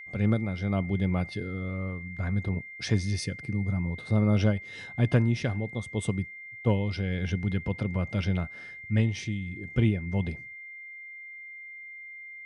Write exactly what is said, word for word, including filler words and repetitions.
priemerná žena bude mať, dajme tomu, šesťdesiat kilogramov. To znamená, že aj, aj tá nižšia hmotnosť spôsobí to, že, že bude potrebovať tá žena menší príjem vody.